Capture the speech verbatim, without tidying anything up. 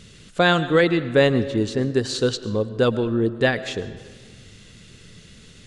found great advantages in this system of double redaction.